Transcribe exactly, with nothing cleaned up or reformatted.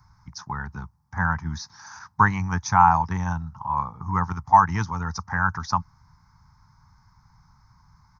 It's where the parent who's bringing the child in, uh, whoever the party is, whether it's a parent or some